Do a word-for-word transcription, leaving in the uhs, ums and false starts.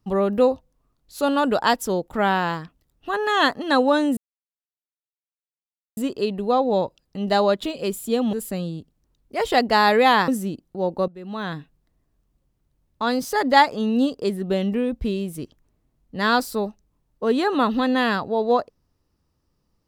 Brodo so no do atew koraa. Hwana na wonzi eduwa wɔ ndawɔtwe esia mu sesan yi. Yɛhwɛ gare a zi wɔ gobe mu a ɔnhyɛ da nyi edzibandur pii dze. Nanso oye ma hwan a wɔwɔ